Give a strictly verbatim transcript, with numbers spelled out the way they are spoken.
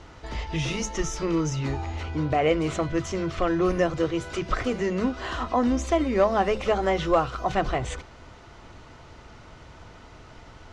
Juste sous nos yeux, une baleine et son petit nous font l'honneur de rester près de nous en nous saluant avec leurs nageoires, enfin presque.